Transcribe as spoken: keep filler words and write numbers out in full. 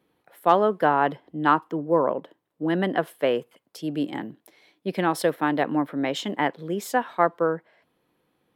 Follow God, Not the World, Women of Faith, T B N. You can also find out more information at Lisa Harper